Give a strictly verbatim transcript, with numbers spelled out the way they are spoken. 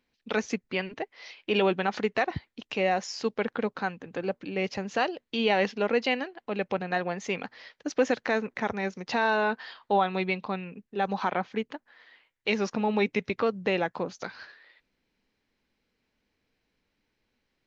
recipiente y lo vuelven a fritar y queda súper crocante. Entonces le, le echan sal y a veces lo rellenan o le ponen algo encima. Entonces puede ser car- carne desmechada o van muy bien con la mojarra frita. Eso es como muy típico de la costa.